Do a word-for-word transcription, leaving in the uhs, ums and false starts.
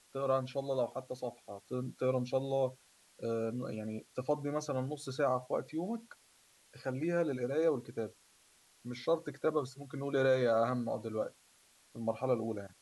تقرا ان شاء الله لو حتى صفحه، ت- تقرا ان شاء الله. آه، يعني تفضي مثلا نص ساعه في وقت يومك، تخليها للقرايه والكتابه. مش شرط كتابه، بس ممكن نقول قرايه اهم دلوقتي في المرحله الاولى يعني.